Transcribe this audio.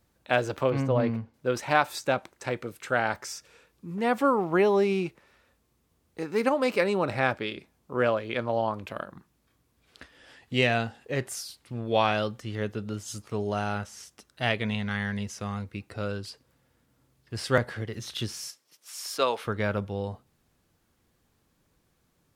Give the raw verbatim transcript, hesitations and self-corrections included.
as opposed mm-hmm. to like those half step type of tracks. Never really, they don't make anyone happy really in the long term. Yeah, it's wild to hear that this is the last Agony and Irony song, because this record is just so forgettable.